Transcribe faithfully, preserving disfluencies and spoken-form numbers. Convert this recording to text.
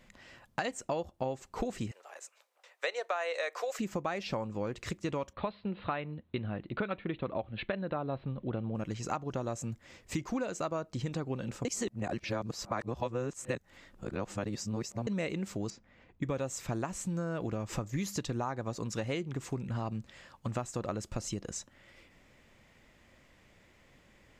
als auch auf Ko-fi hinweisen. Wenn ihr bei äh, Ko-fi vorbeischauen wollt, kriegt ihr dort kostenfreien Inhalt. Ihr könnt natürlich dort auch eine Spende dalassen oder ein monatliches Abo dalassen. Viel cooler ist aber die Hintergrundinformationen. Mehr Infos über das verlassene oder verwüstete Lager, was unsere Helden gefunden haben und was dort alles passiert ist.